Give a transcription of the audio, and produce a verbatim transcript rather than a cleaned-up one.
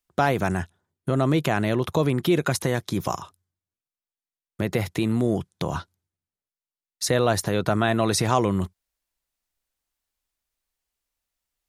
Päivänä, jona mikään ei ollut kovin kirkasta ja kivaa. Me tehtiin muuttoa. Sellaista, jota mä en olisi halunnut